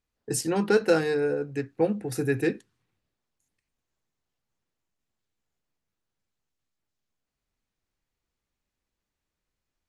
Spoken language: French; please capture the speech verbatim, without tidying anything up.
Et sinon, toi, tu as des plans pour cet été?